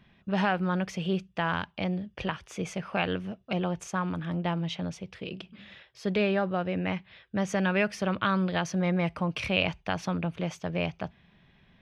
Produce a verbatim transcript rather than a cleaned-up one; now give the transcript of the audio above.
behöver man också hitta en plats i sig själv eller ett sammanhang där man känner sig trygg. Så det jobbar vi med. Men sen har vi också de andra som är mer konkreta, som de flesta vet, att